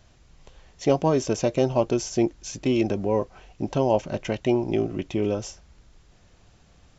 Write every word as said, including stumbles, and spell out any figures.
Singapore is the second hottest sing city in the world in terms of attracting new retailers